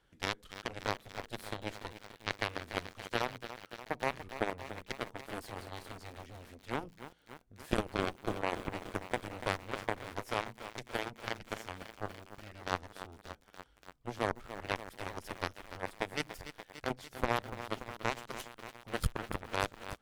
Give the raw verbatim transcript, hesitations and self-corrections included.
Candidatos, candidatos artificialistas querem ver o Estado, concordo com a política de conferência das eleições em dois mil e vinte e um, defende uma política de continuidade na sua governação e tem a habitação como prioridade absoluta. Nos votos, obrigado por terem aceitado o nosso convite. Antes de falar das propostas, começo por perguntar